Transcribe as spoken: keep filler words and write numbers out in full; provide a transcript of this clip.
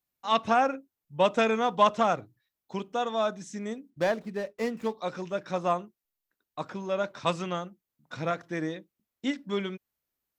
atar, batarına batar. Kurtlar Vadisi'nin belki de en çok akılda kazan, akıllara kazınan karakteri ilk bölüm